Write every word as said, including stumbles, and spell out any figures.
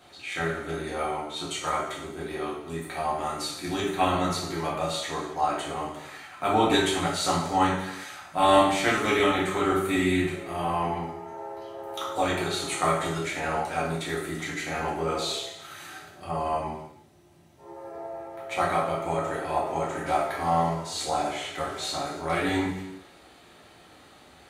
share the video, subscribe to the video, leave comments. If you leave comments, I'll do my best to reply to them. I will get to them at some point. Um, share the video on your Twitter feed. Um, like it, subscribe to the channel, add me to your featured channel list. Um, check out my poetry at all poetry dot com slash darkside writing.